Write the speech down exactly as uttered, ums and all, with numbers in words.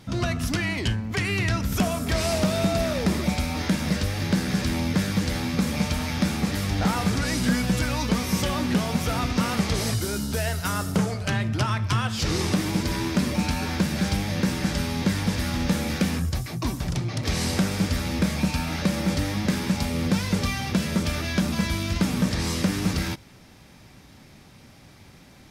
Makes me feel so good. I'll drink it till the sun comes up. I know that then I don't act like I should.